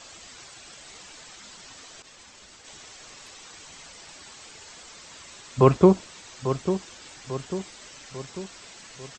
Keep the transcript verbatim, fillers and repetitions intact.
بورتو بورتو بورتو بورتو بورتو